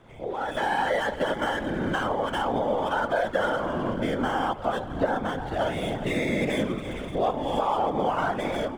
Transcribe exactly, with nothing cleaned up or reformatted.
ولا يتمنونه أبدا بما قدمت أيديهم والله عليم.